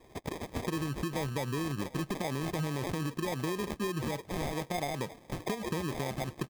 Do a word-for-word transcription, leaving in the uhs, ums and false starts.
preventivas da dengue, principalmente a remoção de criadouros e objetos em água parada, contando com a participação